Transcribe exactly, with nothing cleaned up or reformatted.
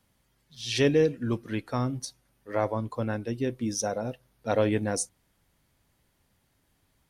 ژل لوبریکانت، روان کنندهی بی ضرر برای نظافت